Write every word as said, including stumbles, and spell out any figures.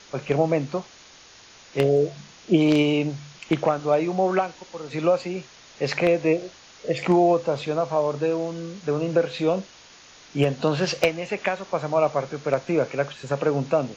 cualquier momento. Eh, y, y cuando hay humo blanco, por decirlo así, es que, de, es que hubo votación a favor de, un, de una inversión, y entonces en ese caso pasamos a la parte operativa, que es la que usted está preguntando.